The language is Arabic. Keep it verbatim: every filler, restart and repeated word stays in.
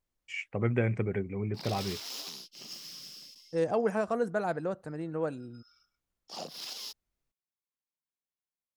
طب ابدأ انت بالرجل، واللي بتلعب ايه؟ آه، اول حاجه خالص بلعب اللي هو التمارين اللي هو ال-